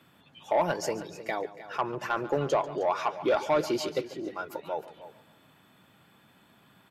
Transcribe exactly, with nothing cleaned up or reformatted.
可行性研究、勘探工作和合約開始前的顧問服務。